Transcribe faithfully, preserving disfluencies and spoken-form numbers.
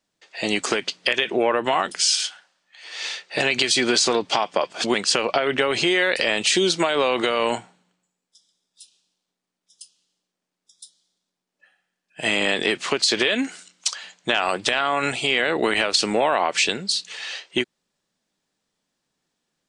and you click Edit Watermarks, and it gives you this little pop-up. So I would go here and choose my logo, and it puts it in. Now down here we have some more options. You